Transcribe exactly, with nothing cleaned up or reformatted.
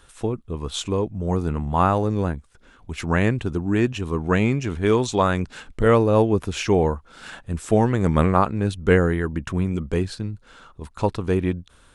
foot of a slope more than a mile in length, which ran to the ridge of a range of hills lying parallel with the shore, and forming a monotonous barrier between the basin of cultivated